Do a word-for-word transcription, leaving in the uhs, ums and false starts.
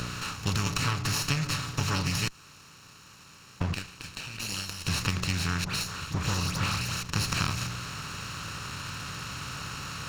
We'll do a count distinct over all these. We'll get the total distinct users. We'll follow this path.